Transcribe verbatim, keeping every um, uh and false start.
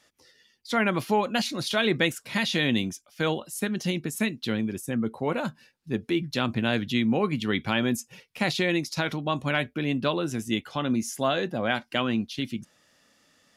Story number four, National Australia Bank's cash earnings fell seventeen percent during the December quarter. With a big jump in overdue mortgage repayments, cash earnings totaled one point eight billion dollars as the economy slowed, though outgoing chief executive